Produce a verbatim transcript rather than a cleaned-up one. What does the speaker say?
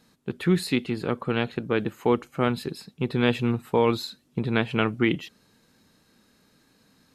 The two cities are connected by the Fort Frances International Falls International Bridge.